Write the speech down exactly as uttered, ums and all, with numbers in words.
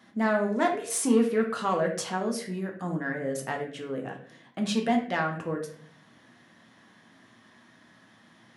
Now let me see if your collar tells who your owner is, added Julia, and she bent down towards